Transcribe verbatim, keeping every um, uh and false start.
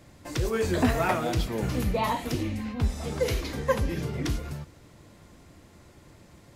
It was just loud. It's gassy.